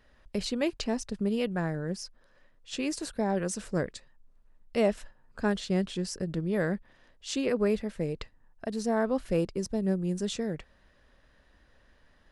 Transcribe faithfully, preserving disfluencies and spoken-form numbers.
If she make jest of many admirers, she is described as a flirt. If, conscientious and demure, she await her fate, a desirable fate is by no means assured.